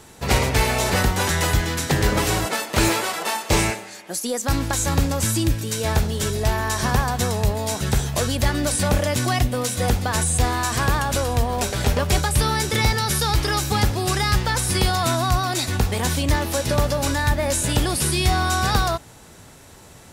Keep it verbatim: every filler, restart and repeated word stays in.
Los días van pasando sin ti a mi lado, olvidando esos recuerdos del pasado. Lo que pasó entre nosotros fue pura pasión, pero al final fue todo una desilusión.